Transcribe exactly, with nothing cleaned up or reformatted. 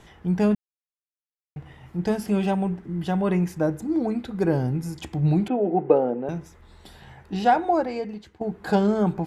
Então, então assim, eu já, já morei em cidades muito grandes, tipo, muito urbanas. Já morei ali, tipo, campo,